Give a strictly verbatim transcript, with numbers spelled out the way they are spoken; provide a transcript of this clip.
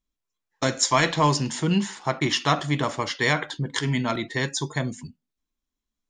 Seit zweitausendfünf hat die Stadt wieder verstärkt mit Kriminalität zu kämpfen.